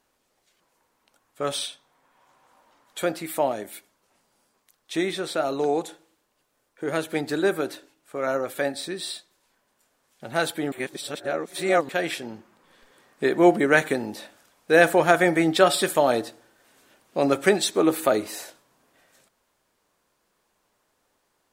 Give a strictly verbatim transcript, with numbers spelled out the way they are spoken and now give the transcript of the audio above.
Verse twenty-five. Jesus our Lord, who has been delivered for our offences and has been our occasion, it will be reckoned. Therefore, having been justified on the principle of faith,